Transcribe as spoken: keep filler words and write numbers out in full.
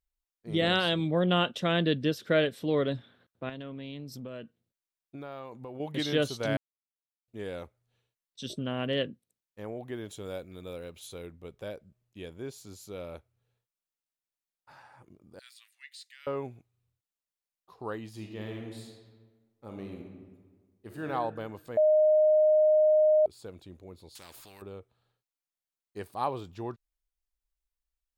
Yeah, and we're not trying to discredit Florida by no means, but no, but we'll get into just, that. Yeah, just not it. And we'll get into that in another episode. But that, yeah, this is uh, as of weeks ago, crazy games. I mean, if you're an Alabama fan, seventeen points on South Florida. If I was a Georgia